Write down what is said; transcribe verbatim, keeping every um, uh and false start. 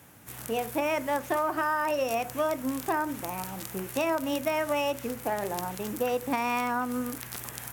He said the so high it wouldn't come down to tell me the way to Farlanding Gay Town.